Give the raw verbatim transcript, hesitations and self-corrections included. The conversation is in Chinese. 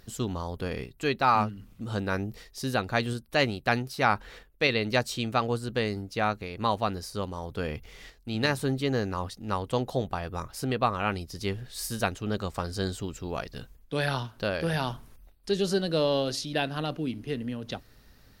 树毛，对，最大很难施展开，就是在你当下被人家侵犯或是被人家给冒犯的时候嘛，对，你那瞬间的脑脑中空白吧，是没有办法让你直接施展出那个反身术出来的。对啊，对对啊，这就是那个席兰他那部影片里面有讲，